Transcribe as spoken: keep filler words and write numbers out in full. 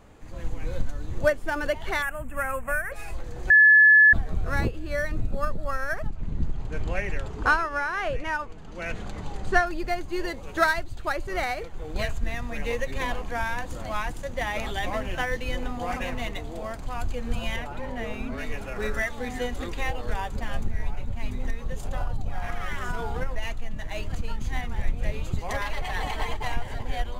with some of the cattle drovers right here in Fort Worth. Then later. All right. Now, west. So you guys do the drives twice a day? Yes, ma'am. We do the cattle drives twice a day, eleven thirty in the morning and at four o'clock in the afternoon. We represent the cattle drive time period that came through the stockyards back in the eighteen hundreds. They used to drive about three thousand head of